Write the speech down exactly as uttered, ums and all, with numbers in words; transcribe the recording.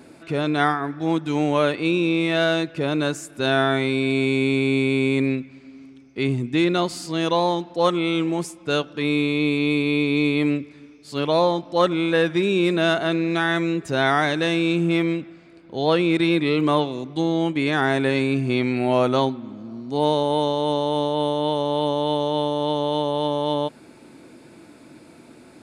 نعبد وإياك نستعين اهدنا الصراط المستقيم صراط الذين أنعمت عليهم غير المغضوب عليهم ولا الضالين.